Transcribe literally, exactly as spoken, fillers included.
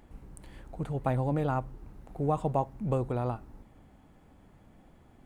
กูโทรไปเขาก็ไม่รับกูว่าเขาบล็อกเบอร์กูแล้วล่ะ